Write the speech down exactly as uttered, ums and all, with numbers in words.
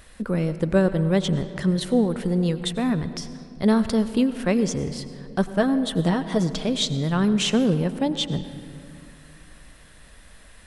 Gray of the Bourbon Regiment comes forward for the new experiment, and after a few phrases, affirms without hesitation that I'm surely a Frenchman.